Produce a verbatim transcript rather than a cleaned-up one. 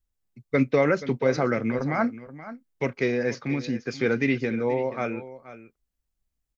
Cuando tú hablas, tú puedes hablar normal, porque es como si te estuvieras dirigiendo al,